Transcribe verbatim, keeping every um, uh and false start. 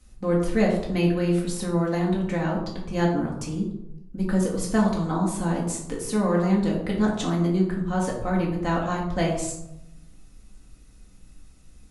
Lord Thrift made way for Sir Orlando Drought at the Admiralty, because it was felt on all sides that Sir Orlando could not join the new composite party without high place.